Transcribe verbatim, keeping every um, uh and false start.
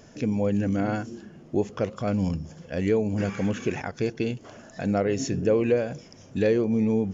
وإنما وفق القانون. اليوم هناك مشكل حقيقي أن رئيس الدولة لا يؤمن